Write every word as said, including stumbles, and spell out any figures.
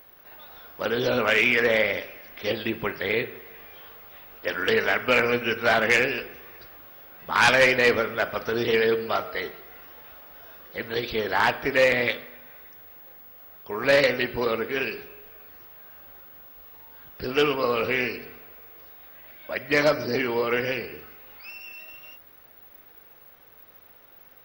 வருகிற வழியிலே கேள்விப்பட்டேன். என்னுடைய நண்பர்களும் சொன்னார்கள், மாலையிலே வந்த பத்திரிகைகளையும் பார்த்தேன். இன்றைக்கு நாட்டிலே கொள்ளை அடிப்பவர்கள், திருடுபவர்கள், வஞ்சகம் செய்பவர்கள்